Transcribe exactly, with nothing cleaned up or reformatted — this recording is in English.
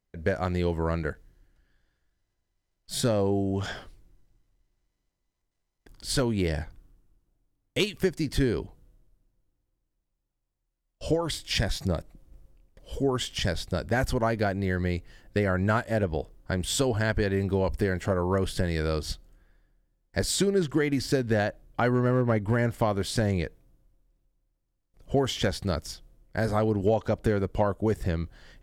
I'd bet on the over-under. So, so yeah. eight fifty-two. Horse chestnut. Horse chestnut. That's what I got near me. They are not edible. I'm so happy I didn't go up there and try to roast any of those. As soon as Grady said that, I remember my grandfather saying it. Horse chestnuts. As I would walk up there to the park with him